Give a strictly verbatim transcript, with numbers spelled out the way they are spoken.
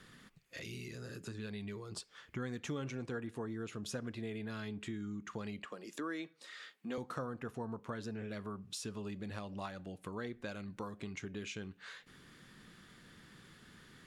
There's any new ones. During the two hundred thirty-four years from seventeen eighty-nine to twenty twenty-three, no current or former president had ever civilly been held liable for rape. That unbroken tradition